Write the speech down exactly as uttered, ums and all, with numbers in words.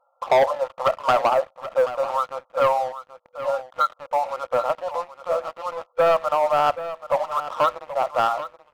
calling and threatening my life because they were just so, you know, certain people were just like, I can't believe you guys are doing this stuff and all that. But when we were targeting that guy,